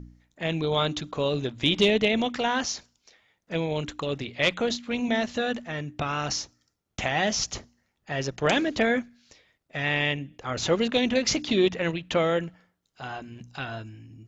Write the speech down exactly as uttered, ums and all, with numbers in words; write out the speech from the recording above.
and we want to call the video demo class, and we want to call the echo string method and pass test as a parameter, and our server is going to execute and return um, um,